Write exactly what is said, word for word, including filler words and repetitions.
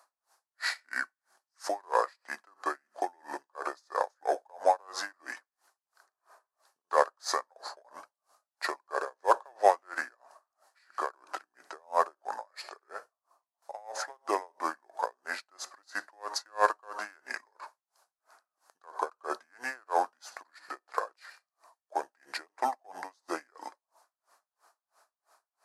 și fără a ști de pericolul în care se aflau camarazii lui. Dar Xenofon, cel care avea cavaleria și care o trimitea în recunoaștere, a aflat de la doi localnici despre situația arcadienilor. Dacă arcadienii erau distruși de traci, contingentul condus de el